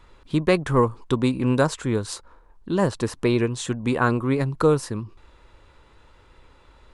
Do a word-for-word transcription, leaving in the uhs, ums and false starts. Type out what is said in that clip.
He begged her to be industrious, lest his parents should be angry and curse him.